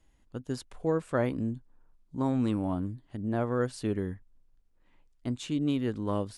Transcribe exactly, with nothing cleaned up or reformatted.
But this poor, frightened, lonely one had never a suitor, and she needed love